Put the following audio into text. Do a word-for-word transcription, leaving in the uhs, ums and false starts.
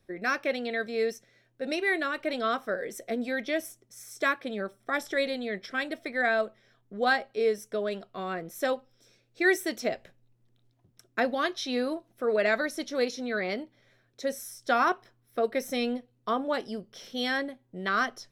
you're not getting interviews, but maybe you're not getting offers and you're just stuck and you're frustrated and you're trying to figure out what is going on. So here's the tip. I want you, for whatever situation you're in, to stop focusing on what you can not